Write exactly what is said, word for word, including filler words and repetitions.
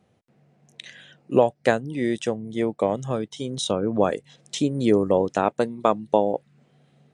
落緊雨仲要趕去天水圍天耀路打乒乓波